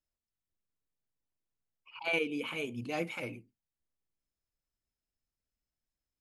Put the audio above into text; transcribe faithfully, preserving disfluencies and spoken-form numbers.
حالي حالي، لاعب حالي.